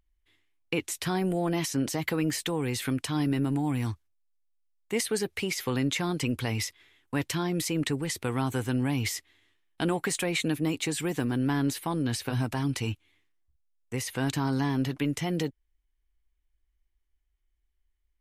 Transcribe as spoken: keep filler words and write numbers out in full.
its time-worn essence echoing stories from time immemorial. This was a peaceful, enchanting place, where time seemed to whisper rather than race, an orchestration of nature's rhythm and man's fondness for her bounty. This fertile land had been tended